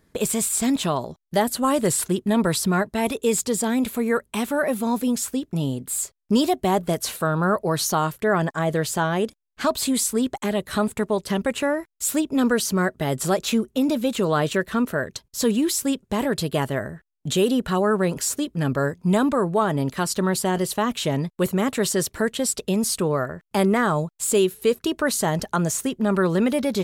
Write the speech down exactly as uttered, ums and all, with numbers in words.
is essential. That's why the Sleep Number Smart Bed is designed for your ever-evolving sleep needs. Need a bed that's firmer or softer on either side? Helps you sleep at a comfortable temperature? Sleep Number Smart Beds let you individualize your comfort, so you sleep better together. J D Power ranks Sleep Number number one in customer satisfaction with mattresses purchased in-store. And now, save fifty percent on the Sleep Number Limited Edition